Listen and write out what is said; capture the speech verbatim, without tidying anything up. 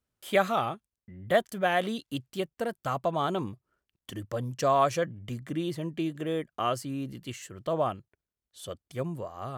ह्यः death valley इत्यत्र तापमानं त्रिपञ्चाशत् डिग्री सेण्टिग्रेड् आसीदिति श्रुतवान्, सत्यं वा?